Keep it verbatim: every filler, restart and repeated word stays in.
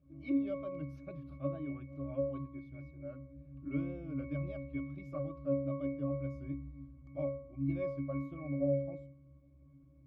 Il n'y a pas de médecin du travail au rectorat pour l'éducation nationale. Le, la dernière qui a pris sa retraite n'a pas été remplacée. Bon, vous me direz, c'est pas le seul endroit en France